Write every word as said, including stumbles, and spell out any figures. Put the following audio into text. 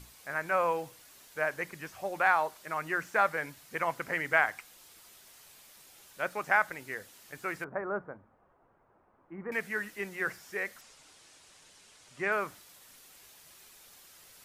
and I know that they could just hold out, and on year seven, they don't have to pay me back. That's what's happening here. And so he says, hey, listen, even if you're in year six, give